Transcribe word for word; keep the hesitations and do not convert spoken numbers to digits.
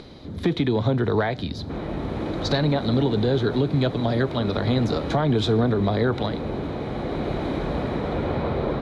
fifty to a hundred Iraqis standing out in the middle of the desert looking up at my airplane with their hands up, trying to surrender my airplane.